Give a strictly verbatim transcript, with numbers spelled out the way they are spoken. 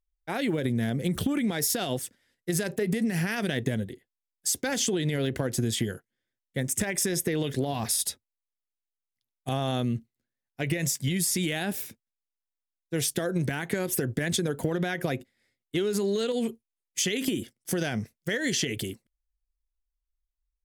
evaluating them, including myself, is that they didn't have an identity, especially in the early parts of this year. Against Texas, they looked lost. Um, against U C F, they're starting backups, they're benching their quarterback. Like, it was a little shaky for them, very shaky.